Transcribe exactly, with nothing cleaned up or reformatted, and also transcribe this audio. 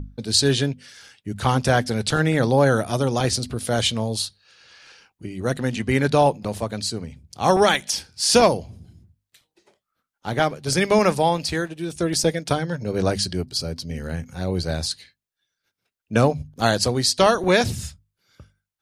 a decision, you contact an attorney or lawyer or other licensed professionals. We recommend you be an adult and don't fucking sue me. All right. So I got, does anybody want to volunteer to do the thirty second timer? Nobody likes to do it besides me, right? I always ask. No? All right. So we start with